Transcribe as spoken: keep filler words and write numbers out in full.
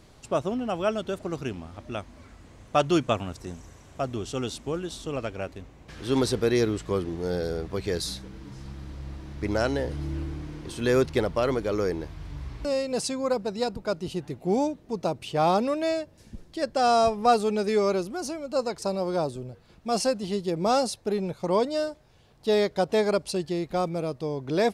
Προσπαθούν να βγάλουν το εύκολο χρήμα. Απλά. Παντού υπάρχουν αυτοί. Παντού, σε όλες τις πόλεις, σε όλα τα κράτη. Ζούμε σε περίεργους κόσμους, ε, εποχές. Πεινάνε, σου λέει ό,τι και να πάρουμε καλό είναι. Είναι σίγουρα παιδιά του κατηχητικού που τα πιάνουνε και τα βάζουν δύο ώρες μέσα και μετά τα ξαναβγάζουν. Μας έτυχε και εμάς πριν χρόνια και κατέγραψε και η κάμερα το γκλέφτη.